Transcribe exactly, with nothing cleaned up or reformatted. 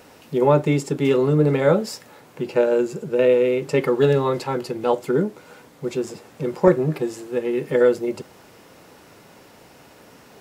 You want these to be aluminum arrows because they take a really long time to melt through, which is important because the arrows need to